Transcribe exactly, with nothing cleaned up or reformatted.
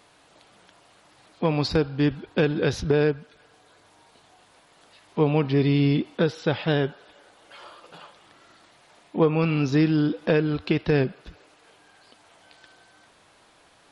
ومسبب الأسباب ومجري السحاب ومنزل الكتاب